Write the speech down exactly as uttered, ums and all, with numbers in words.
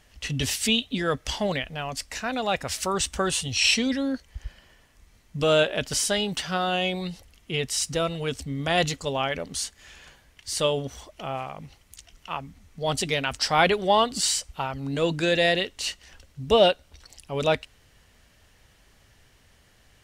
to defeat your opponent. Now it's kind of like a first-person shooter, but at the same time it's done with magical items. So um, I'm, once again, I've tried it once. I'm no good at it, but I would like